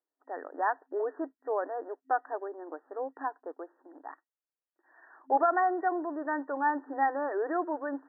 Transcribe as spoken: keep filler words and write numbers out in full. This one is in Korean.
달러, 약 오십조 원에 육박하고 있는 것으로 파악되고 있습니다. 오바마 행정부 기간 동안 지난해 의료 부분